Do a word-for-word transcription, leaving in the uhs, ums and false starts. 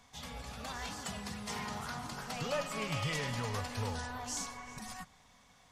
Let me hear your applause.